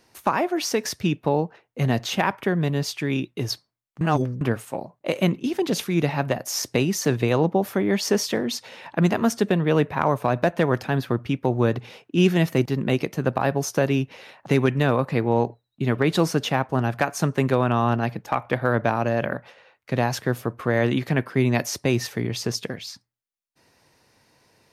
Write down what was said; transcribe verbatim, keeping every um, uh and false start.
five or six people in a chapter ministry is wonderful. And even just for you to have that space available for your sisters, I mean, that must have been really powerful. I bet there were times where people would, even if they didn't make it to the Bible study, they would know, okay, well, you know, Rachel's the chaplain. I've got something going on. I could talk to her about it or could ask her for prayer. That you're kind of creating that space for your sisters.